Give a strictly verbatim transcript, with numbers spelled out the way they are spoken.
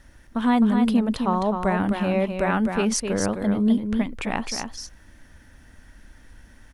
Behind, Behind them came a tall, brown-haired, brown-faced girl in a neat print dress.